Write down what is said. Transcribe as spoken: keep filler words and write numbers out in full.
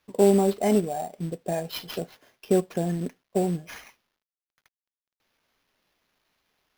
almost anywhere in the parishes of Kilburn and Alness.